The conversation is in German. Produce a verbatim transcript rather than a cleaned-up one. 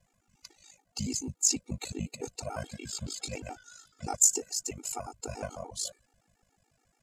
Diesen Zickenkrieg ertrage ich nicht länger, platzte es dem Vater heraus.